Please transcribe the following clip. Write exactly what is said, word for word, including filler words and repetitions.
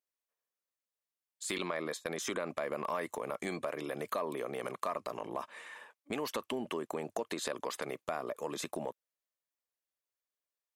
Silmäillessäni sydänpäivän aikoina ympärilleni Kallioniemen kartanolla, minusta tuntui kuin kotiselkosteni päälle olisi kumottu.